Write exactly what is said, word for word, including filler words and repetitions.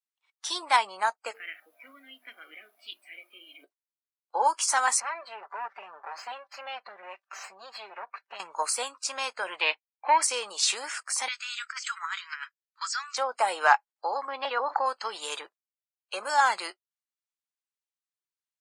近代になってから補強の板が裏打ちされている。大きさは さんじゅうごてんごセンチメートルバイにじゅうろくてんごセンチメートルで、後世に修復されている箇所もあるが、保存状態はおおむね良好と言える。エムアール